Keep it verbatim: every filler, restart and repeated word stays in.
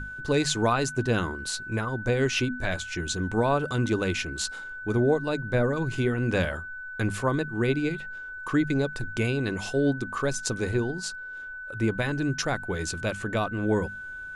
place rise the downs, now bare sheep pastures and broad undulations, with a wart-like barrow here and there, and from it radiate, creeping up to gain and hold the crests of the hills, the abandoned trackways of that forgotten world.